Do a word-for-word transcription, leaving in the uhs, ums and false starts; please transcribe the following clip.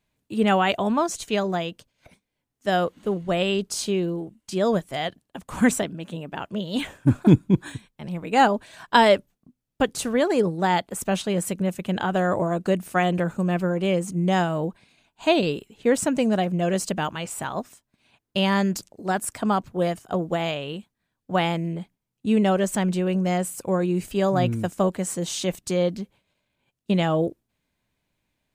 you know, I almost feel like the the way to deal with it, of course, I'm making about me, and here we go, uh, but to really let, especially a significant other or a good friend or whomever it is, know, hey, here's something that I've noticed about myself, and let's come up with a way when you notice I'm doing this or you feel like mm. the focus has shifted, you know,